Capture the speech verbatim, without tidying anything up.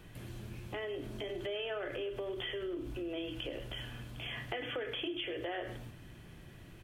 and and they are able to make it. And for a teacher, that